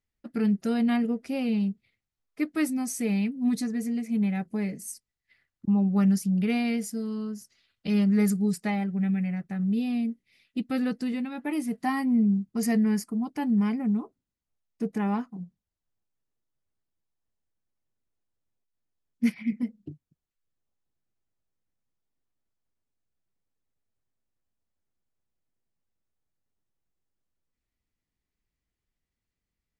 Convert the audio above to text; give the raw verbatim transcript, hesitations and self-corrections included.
de pronto en algo que, que pues no sé, muchas veces les genera pues como buenos ingresos, eh, les gusta de alguna manera también. Y pues lo tuyo no me parece tan, o sea, no es como tan malo, ¿no? Tu trabajo.